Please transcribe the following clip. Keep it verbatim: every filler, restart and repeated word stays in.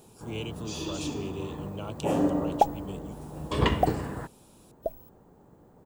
creatively frustrated, you're not getting the right treatment. You